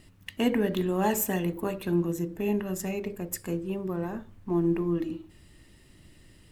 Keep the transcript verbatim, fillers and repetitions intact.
Edward Lowassa alikuwa kiongozi pendwa zaidi katika jimbo la Monduli